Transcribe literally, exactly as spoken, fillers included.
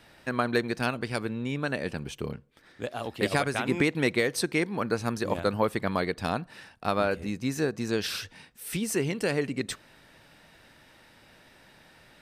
in meinem Leben getan habe, ich habe nie meine Eltern bestohlen. Okay, ich habe sie gebeten, mir Geld zu geben und das haben sie auch ja. dann häufiger mal getan. Aber okay. die, diese, diese fiese, hinterhältige